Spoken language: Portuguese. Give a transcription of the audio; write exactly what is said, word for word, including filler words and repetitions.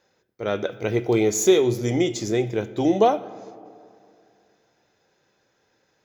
para para reconhecer os limites entre a tumba